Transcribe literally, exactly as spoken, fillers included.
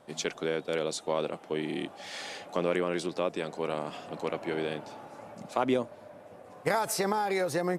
E cerco di aiutare la squadra, poi quando arrivano i risultati è ancora, ancora più evidente. Fabio? Grazie Mario, siamo in